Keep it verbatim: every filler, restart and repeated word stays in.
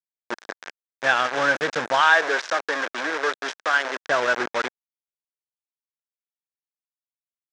Now, when it's a vibe, there's something that the universe is trying to tell everybody.